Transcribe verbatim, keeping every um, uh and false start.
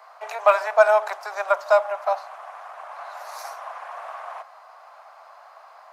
की मर्जी बने वो कितने दिन रखता है अपने पास।